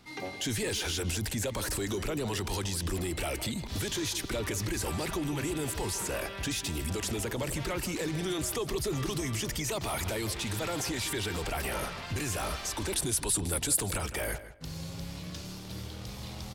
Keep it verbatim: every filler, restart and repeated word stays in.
Czy wiesz, że brzydki zapach twojego prania może pochodzić z brudnej pralki? Wyczyść pralkę z Bryzą, marką numer jeden w Polsce. Czyści niewidoczne zakamarki pralki, eliminując sto procent brudu i brzydki zapach, dając ci gwarancję świeżego prania. Bryza. Skuteczny sposób na czystą pralkę.